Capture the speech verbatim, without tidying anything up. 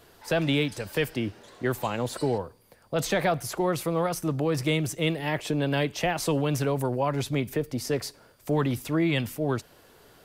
seventy-eight to fifty, your final score. Let's check out the scores from the rest of the boys' games in action tonight. Chassell wins it over Watersmeet fifty-six forty-three and four.